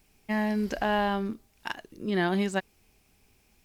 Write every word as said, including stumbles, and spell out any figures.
And um, uh, you know, he's like,